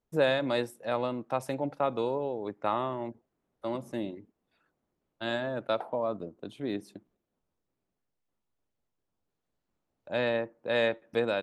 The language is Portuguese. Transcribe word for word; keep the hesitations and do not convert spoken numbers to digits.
Pois é, mas ela tá sem computador e tal. Então, assim, é, tá foda, tá difícil. É, é verdade.